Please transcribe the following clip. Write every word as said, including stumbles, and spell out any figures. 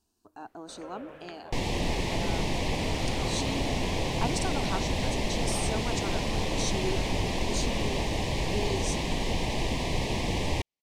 uh, L S U alum, and um, she, I just don't know how she does it. She has so much on her plate. She, she is